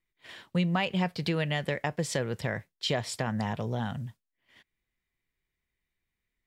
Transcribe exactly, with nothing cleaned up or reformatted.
We might have to do another episode with her just on that alone.